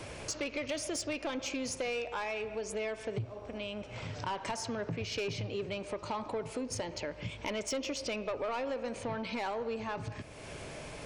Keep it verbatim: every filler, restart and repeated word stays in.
Speaker, just this week on Tuesday, I was there for the opening uh, customer appreciation evening for Concord Food Centre. And it's interesting, but where I live in Thornhill, we have